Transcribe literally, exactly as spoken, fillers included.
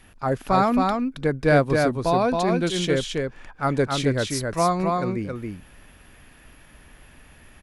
I found, I found that there was, there was a bulge, bulge in the, in ship, the ship and that and she, that had, she had sprung, sprung a leak.